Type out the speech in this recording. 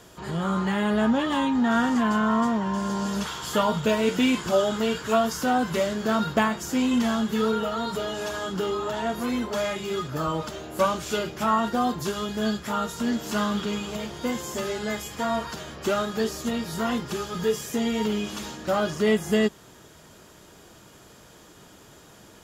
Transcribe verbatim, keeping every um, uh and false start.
Oh, now let me like no, no. So baby, pull me closer than the backseat and you under, under everywhere you go. From Chicago to the concerts on the eighth city, let's go. Jump the streets right through the city, cause it's it.